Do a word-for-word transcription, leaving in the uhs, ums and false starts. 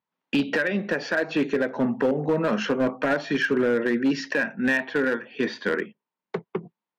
I trenta saggi che la compongono sono apparsi sulla rivista Natural History.